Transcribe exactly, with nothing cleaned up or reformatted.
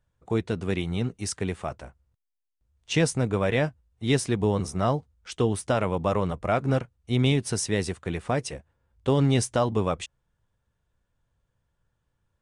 какой-то дворянин из Калифата. Честно говоря, если бы он знал, что у старого барона Прагнер имеются связи в Калифате, то он не стал бы вообще